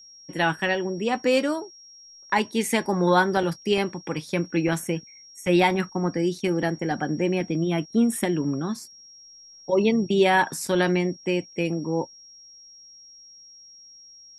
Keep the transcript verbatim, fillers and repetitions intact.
trabajar algún día, pero hay que irse acomodando a los tiempos. Por ejemplo, yo hace seis años, como te dije, durante la pandemia tenía quince alumnos. Hoy en día solamente tengo